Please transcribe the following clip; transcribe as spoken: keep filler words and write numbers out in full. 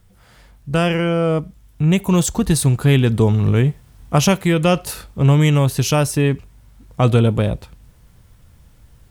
Dar necunoscute sunt căile Domnului, așa că i-a dat în o mie nouă sute șase al doilea băiat.